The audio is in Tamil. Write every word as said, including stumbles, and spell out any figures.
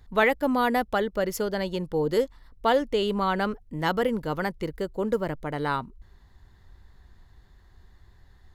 வழக்கமான பல் பரிசோதனையின் போது, பல் தேய்மானம் நபரின் கவனத்திற்கு கொண்டு வரப்படலாம்.